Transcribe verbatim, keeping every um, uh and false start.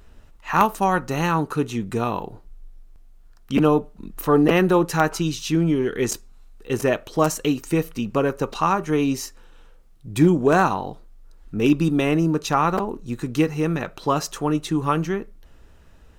How far down could you go? You know, Fernando Tatis Junior is is at plus eight fifty, but if the Padres do well, maybe Manny Machado, you could get him at plus twenty-two hundred.